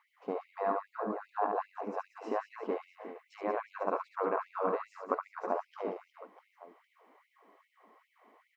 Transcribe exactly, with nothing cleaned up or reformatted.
que me he dado cuenta de la inteligencia artificial que siguen reemplazando a los programadores porque me parece que